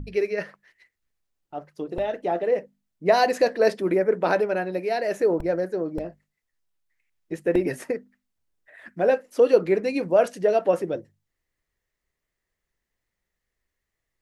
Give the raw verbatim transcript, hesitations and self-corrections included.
गिर गया। आप सोच रहे हैं यार क्या करे यार, इसका क्लच टूट गया, फिर बहाने बनाने लगे यार ऐसे हो गया वैसे हो गया, इस तरीके से। मतलब सोचो गिरने की वर्स्ट जगह पॉसिबल।